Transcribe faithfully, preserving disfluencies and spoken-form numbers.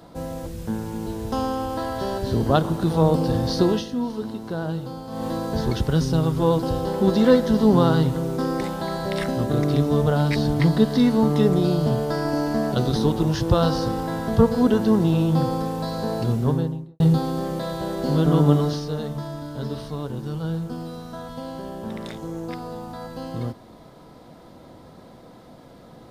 Sou o barco que volta, sou a chuva que cai, sou a esperança à revolta, o direito do meio. Nunca tive um abraço, nunca tive um caminho, ando solto no espaço, à procura do ninho. Meu nome é ninguém, o meu nome eu não sei, ando fora da lei.